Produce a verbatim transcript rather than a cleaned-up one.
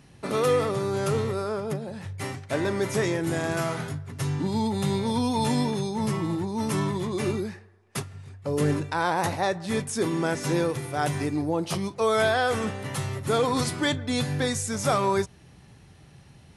Oh, let me tell you now. Ooh, when I had you to myself, I didn't want you around. Those pretty faces always